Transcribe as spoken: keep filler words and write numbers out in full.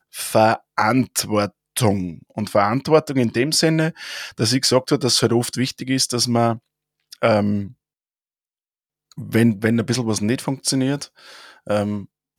Verantwortung. Und Verantwortung in dem Sinne, dass ich gesagt habe, dass es halt oft wichtig ist, dass man, ähm, wenn, wenn ein bisschen was nicht funktioniert, ähm,